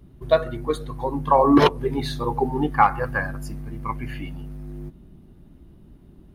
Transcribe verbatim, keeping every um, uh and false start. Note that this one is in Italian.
I risultati di questo controllo venissero comunicati a terzi per i propri fini.